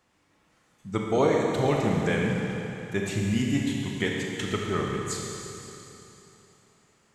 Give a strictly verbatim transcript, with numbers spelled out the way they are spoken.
The boy told him then that he needed to get to the pyramids.